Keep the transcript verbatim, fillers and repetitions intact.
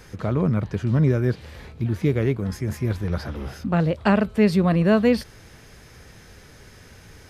Caló en Artes y Humanidades y Lucía Gallego en Ciencias de la Salud. Vale, Artes y Humanidades.